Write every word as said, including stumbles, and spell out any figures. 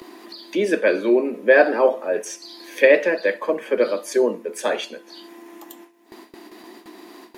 Diese Personen werden auch als „Väter der Konföderation“ bezeichnet.